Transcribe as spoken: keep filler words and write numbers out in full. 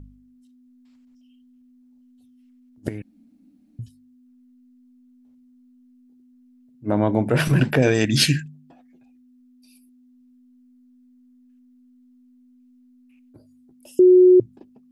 Ve, vamos a comprar mercadería.